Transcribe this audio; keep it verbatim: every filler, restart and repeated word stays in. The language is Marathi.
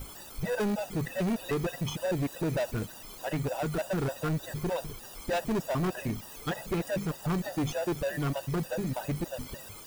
हे रंग कुठल्याही लेबलिंगशिवाय विकले जातात आणि ग्राहकांना रंगांचे स्रोत, त्यातील सामग्री आणि त्याच्या संभाव्य विषारी परिणामांबद्दल माहिती नसते.